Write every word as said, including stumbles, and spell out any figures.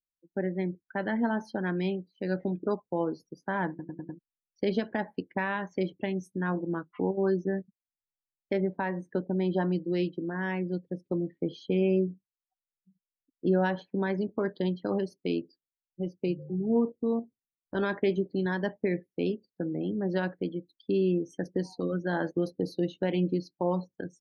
Por exemplo, cada relacionamento chega com um propósito, sabe? Seja pra ficar, seja pra ensinar alguma coisa. Teve fases que eu também já me doei demais, outras que eu me fechei. E eu acho que o mais importante é o respeito. Respeito mútuo. Eu não acredito em nada perfeito também, mas eu acredito que se as pessoas, as duas pessoas estiverem dispostas